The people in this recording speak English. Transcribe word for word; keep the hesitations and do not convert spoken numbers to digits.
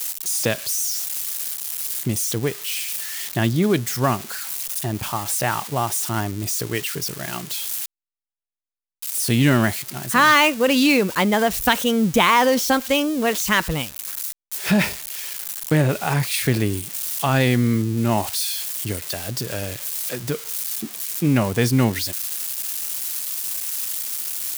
steps Mister Witch. Now, you were drunk and passed out last time Mister Witch was around. So you don't recognize him. Hi, what are you? Another fucking dad or something? What's happening? Well, actually, I'm not your dad. Uh, th- no, there's no reason.